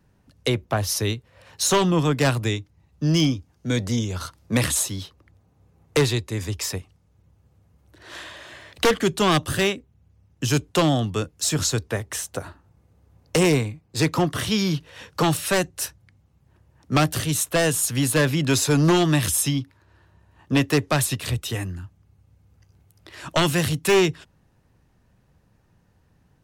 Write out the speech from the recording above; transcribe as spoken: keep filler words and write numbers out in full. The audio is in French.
est passé sans me regarder ni me dire merci. Et j'étais vexé. Quelque temps après, je tombe sur ce texte et j'ai compris qu'en fait, ma tristesse vis-à-vis de ce non-merci n'était pas si chrétienne. En vérité,